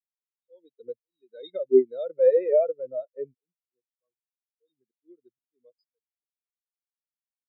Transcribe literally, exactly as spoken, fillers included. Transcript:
soovitame tellida igakuine arve e-arvena enne internetipanka, sõlmides juurde digimakse.